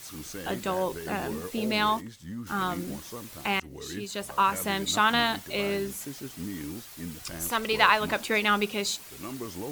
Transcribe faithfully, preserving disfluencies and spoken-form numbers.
adult um, female, um, and she's just awesome. Shauna is somebody that I look up to right now because